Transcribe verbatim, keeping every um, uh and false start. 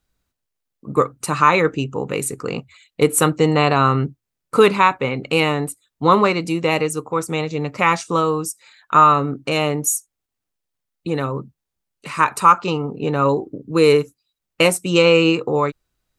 to hire people, basically. It's something that um, could happen. And one way to do that is, of course, managing the cash flows um, and, you know, ha- talking, you know, with S B A or